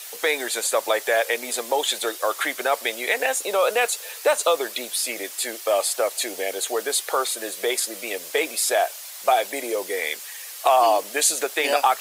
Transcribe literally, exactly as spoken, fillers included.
fingers and stuff like that, and these emotions are, are creeping up in you, and that's you know, and that's that's other deep-seated to uh, stuff too, man. It's where this person is basically being babysat by a video game. Um, mm. This is the thing yeah. that